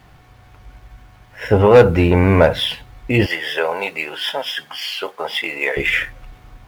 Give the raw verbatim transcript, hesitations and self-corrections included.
Tebɣa-d yemma-s izegzawen i d-yusan seg ssuq n Sidi Ɛic.